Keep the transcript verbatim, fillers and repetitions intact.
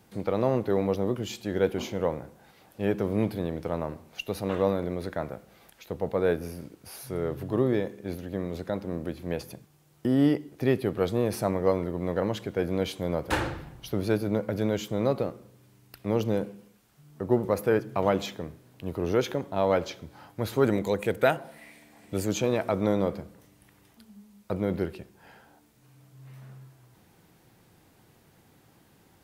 С метрономом его можно выключить и играть очень ровно. И это внутренний метроном, что самое главное для музыканта, что попадать с, в груве и с другими музыкантами быть вместе. И третье упражнение, самое главное для губной гармошки, это одиночные ноты. Чтобы взять одиночную ноту, нужно губы поставить овальчиком, не кружочком, а овальчиком. Мы сводим уголки рта до звучания одной ноты, одной дырки.